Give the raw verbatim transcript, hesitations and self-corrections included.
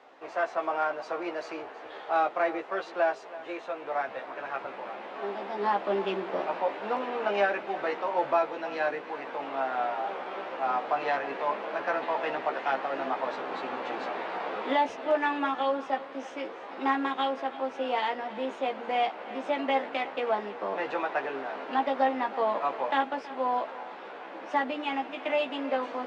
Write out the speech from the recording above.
Isa sa mga nasawi na si uh, Private First Class Jason Durante. Magandang hapon po. Magandang hapon din po. Apo, nung nangyari po ba ito o bago nangyari po itong uh, uh, pangyari ito, nagkaroon po kayo ng pagkakataon na makausap po si Jason? Last po nang makausap si, na makausap po siya, ano, December, December thirty-one po. Medyo matagal na. Matagal na po. Apo. Tapos po, sabi niya, nagtitrading daw po